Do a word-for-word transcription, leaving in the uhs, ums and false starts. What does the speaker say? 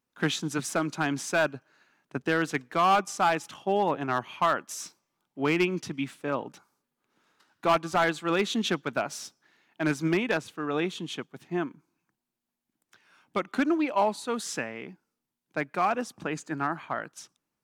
Christians have sometimes said that there is a God-sized hole in our hearts waiting to be filled. God desires relationship with us and has made us for relationship with him. But couldn't we also say that God has placed in our hearts